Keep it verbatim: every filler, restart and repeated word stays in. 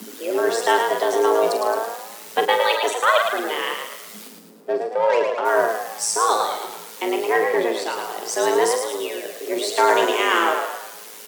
humor stuff that doesn't always work. But then, like, aside from that, the stories are solid, and the characters are solid. So in this one, you're, you're starting out